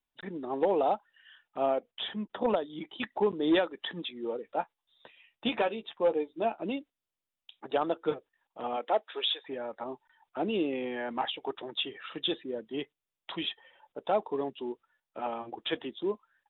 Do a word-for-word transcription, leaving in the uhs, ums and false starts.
나로라 아 침토라 이기고 메야가 침지요래다 디가리 치고레스나 아니 자나그 다 주시세야다 아니 마시고 정치 수지세야디 투시 다 그런주 아 구체티주